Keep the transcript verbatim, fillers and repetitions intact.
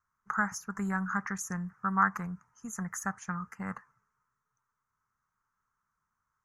Impressed with the young Hutcherson, remarking, "He's an exceptional kid."